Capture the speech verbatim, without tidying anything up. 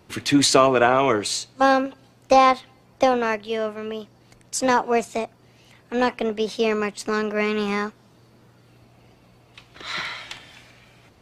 For two solid hours. Mom, Dad, don't argue over me. It's not worth it. I'm not going to be here much longer anyhow.